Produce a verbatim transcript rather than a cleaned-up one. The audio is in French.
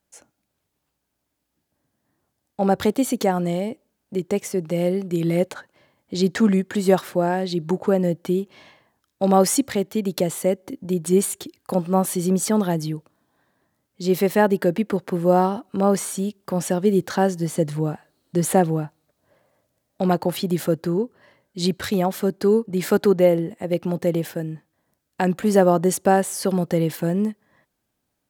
On m'a prêté ces carnets, des textes d'elle, des lettres. J'ai tout lu plusieurs fois, j'ai beaucoup annoté. On m'a aussi prêté des cassettes, des disques contenant ses émissions de radio. J'ai fait faire des copies pour pouvoir, moi aussi, conserver des traces de cette voix, de sa voix. On m'a confié des photos. J'ai pris en photo des photos d'elle avec mon téléphone. À ne plus avoir d'espace sur mon téléphone,